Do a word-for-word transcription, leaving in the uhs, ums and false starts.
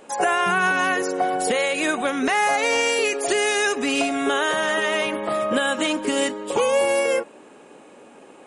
Stars say you were made to be mine. Nothing could keep